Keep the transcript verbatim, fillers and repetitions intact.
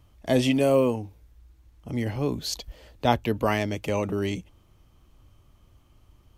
As you know, I'm your host, Doctor Brian McElderry.